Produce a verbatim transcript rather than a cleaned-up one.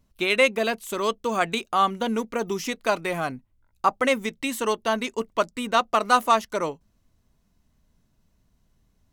ਕਿਹੜੇ ਗਲਤ ਸਰੋਤ ਤੁਹਾਡੀ ਆਮਦਨ ਨੂੰ ਪ੍ਰਦੂਸ਼ਿਤ ਕਰਦੇ ਹਨ? ਆਪਣੇ ਵਿੱਤੀ ਸਰੋਤਾਂ ਦੀ ਉਤਪਤੀ ਦਾ ਪਰਦਾਫਾਸ਼ ਕਰੋ।